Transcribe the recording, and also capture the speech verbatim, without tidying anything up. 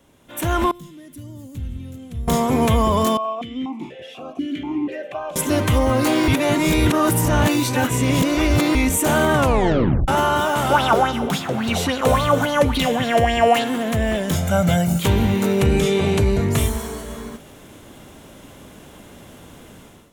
تمام دنیا شده لنگ فصل پایی بریم و سعیش نسیسم میشه آنگه غمانگیز